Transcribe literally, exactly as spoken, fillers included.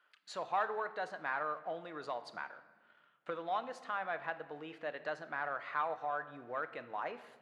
So hard work doesn't matter, only results matter. For the longest time, I've had the belief that it doesn't matter how hard you work in life,